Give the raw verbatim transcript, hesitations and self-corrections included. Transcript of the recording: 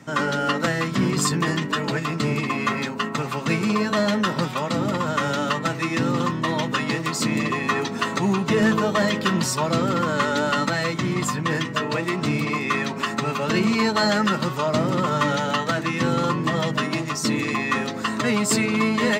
غايس من تولني وفضيضة مغفرة غذي النوض ينسيو وقاذ غاك مصرة غايس من تولني وفضيضة مغفرة غذي النوض ينسيو يسيا